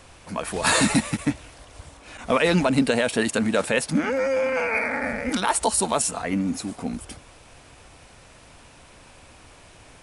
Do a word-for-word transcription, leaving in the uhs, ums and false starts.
mal vor. Aber irgendwann hinterher stelle ich dann wieder fest, hm, lass doch sowas sein in Zukunft.